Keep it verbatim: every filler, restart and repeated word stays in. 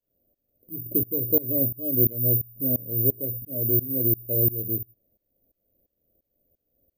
puisque certains enfants de la nation ont vocation à devenir des travailleurs de